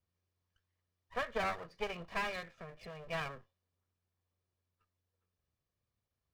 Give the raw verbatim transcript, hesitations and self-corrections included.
Her jaw was getting tired from chewing gum.